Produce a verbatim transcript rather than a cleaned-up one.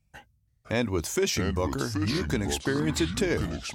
And with Fishing Booker, you can experience it too.